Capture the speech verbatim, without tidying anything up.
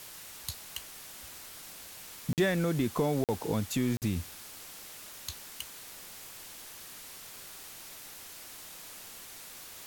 Jen no dey come work on Tuesday.